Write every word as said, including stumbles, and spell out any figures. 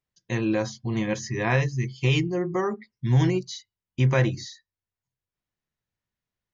en las universidades de Heidelberg, Múnich y París.